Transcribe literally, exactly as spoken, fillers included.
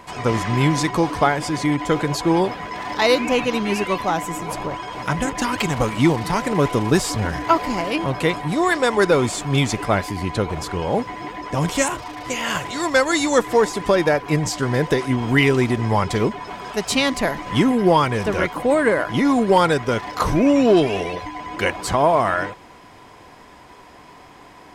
Those musical classes you took in school? I didn't take any musical classes in school. I'm not talking about you. I'm talking about the listener. Okay. Okay. You remember those music classes you took in school, don't you? Yeah. You remember you were forced to play that instrument that you really didn't want to? The chanter. You wanted the... The recorder. You wanted the cool guitar.